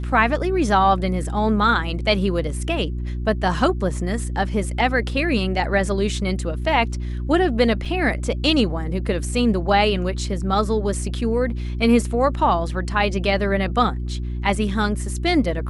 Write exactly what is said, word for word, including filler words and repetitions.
privately resolved in his own mind that he would escape, but the hopelessness of his ever carrying that resolution into effect would have been apparent to anyone who could have seen the way in which his muzzle was secured and his four paws were tied together in a bunch as he hung suspended across